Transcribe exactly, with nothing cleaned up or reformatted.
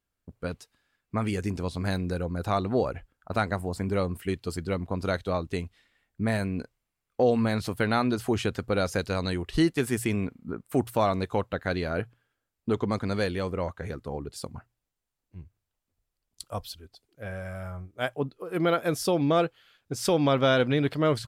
man vet inte vad som händer om ett halvår. Att han kan få sin drömflytt och sitt drömkontrakt och allting. Men om Enzo Fernandez fortsätter på det sättet han har gjort hittills i sin fortfarande korta karriär, då kommer man kunna välja och vraka helt och hållet i sommar. Mm. Absolut. Eh, och, och, jag menar, en sommar en sommarvärvning, då kan man också